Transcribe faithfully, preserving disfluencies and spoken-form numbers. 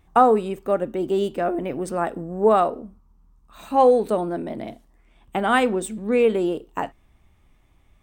oh, you've got a big ego. And it was like, whoa, hold on a minute. And I was really at